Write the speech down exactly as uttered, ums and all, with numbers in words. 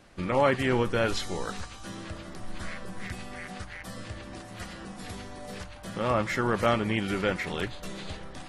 No idea what that is for. Well, I'm sure we're bound to need it eventually.